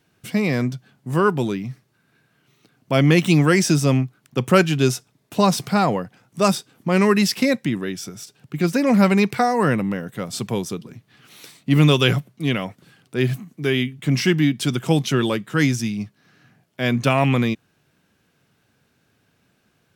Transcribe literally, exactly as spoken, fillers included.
hand verbally by making racism the prejudice plus power. Thus, minorities can't be racist because they don't have any power in America, supposedly. Even though they, you know, they they contribute to the culture like crazy and dominate.